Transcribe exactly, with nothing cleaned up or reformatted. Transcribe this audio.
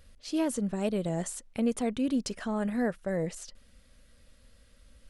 She has invited us, and it's our duty to call on her first.